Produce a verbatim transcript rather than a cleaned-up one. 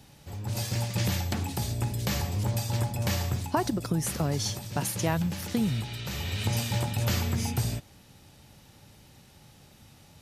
Heute begrüßt euch Bastian Frien.